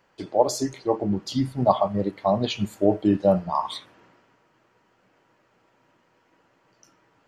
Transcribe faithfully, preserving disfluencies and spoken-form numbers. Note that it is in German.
Die Borsig-Lokomotiven nach amerikanischen Vorbildern nach.